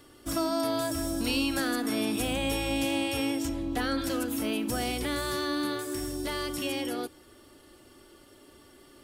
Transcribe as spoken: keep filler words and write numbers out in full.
Mi madre es tan dulce y buena, la quiero.